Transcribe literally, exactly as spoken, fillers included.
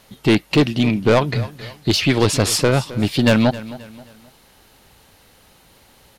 quitter Quedlinburg et suivre sa sœur, mais finalement